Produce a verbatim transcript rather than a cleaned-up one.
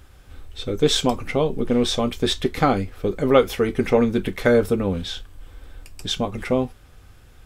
So this smart control we're going to assign to this decay for envelope three, controlling the decay of the noise. This smart control